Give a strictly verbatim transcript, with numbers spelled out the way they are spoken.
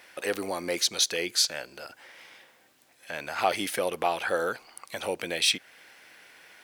Everyone makes mistakes, and uh, and how he felt about her, and hoping that she